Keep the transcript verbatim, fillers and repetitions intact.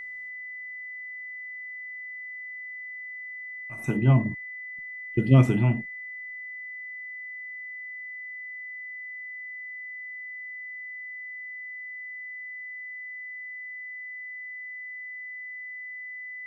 Ah, c'est bien, c'est bien, c'est bien.